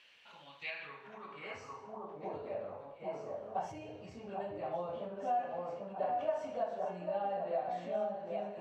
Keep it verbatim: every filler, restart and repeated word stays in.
Como teatro puro que es. Puro, puro teatro. teatro. Así, y simplemente a modo ejemplar, las clásicas unidades de acción